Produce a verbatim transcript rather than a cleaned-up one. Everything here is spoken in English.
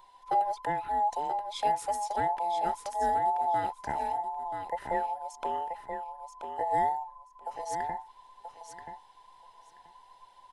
was born hunting, she's a slurp, she's a slurp, like a before I was born, before I was born, uh-huh, Oscar, Oscar.